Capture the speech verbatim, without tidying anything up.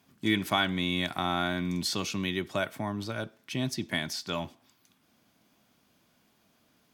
You can find me on social media platforms at Jancy Pants still.